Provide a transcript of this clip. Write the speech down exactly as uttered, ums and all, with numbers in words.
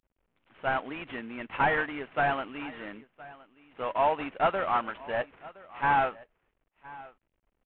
Silent Legion, the entirety of Silent Legion, so all these other armor sets have